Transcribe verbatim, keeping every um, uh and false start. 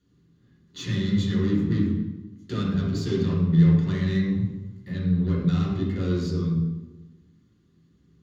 change. You know, we've we've done episodes on meal planning and whatnot because of